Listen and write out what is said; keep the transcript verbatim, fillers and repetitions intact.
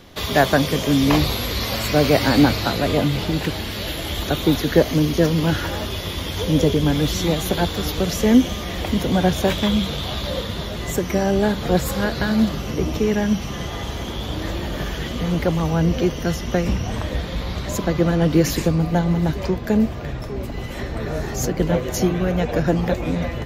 datang ke dunia sebagai anak Allah yang hidup, tapi juga menjelma menjadi manusia seratus persen untuk merasakan segala perasaan, pikiran, dan kemauan kita supaya sebagaimana Dia sudah menang menaklukkan segenap jiwanya, kehendaknya.